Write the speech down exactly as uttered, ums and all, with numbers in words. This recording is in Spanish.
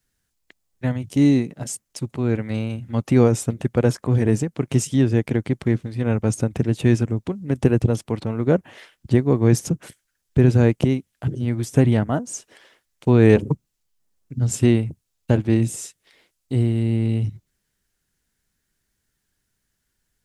A mí que as- su poder me motivó bastante para escoger ese, porque sí, o sea, creo que puede funcionar bastante el hecho de solo pum, me teletransporto a un lugar, llego, hago esto, pero sabe que a mí me gustaría más poder, no sé, tal vez, eh,